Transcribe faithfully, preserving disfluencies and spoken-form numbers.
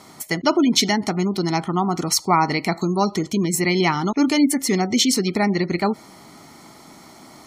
Dopo l'incidente avvenuto nella cronometro squadre che ha coinvolto il team israeliano, l'organizzazione ha deciso di prendere precauzioni